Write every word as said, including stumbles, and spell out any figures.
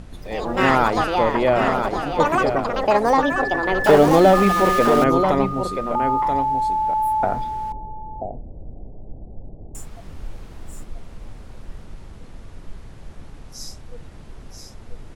Una historia, historia. Pero no la vi porque no me gustan. Pero no la vi porque no me gustan los músicos. No me gustan los músicos.